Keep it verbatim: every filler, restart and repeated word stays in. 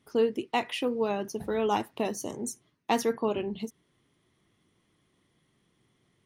include the actual words of real-life persons, as recorded in history.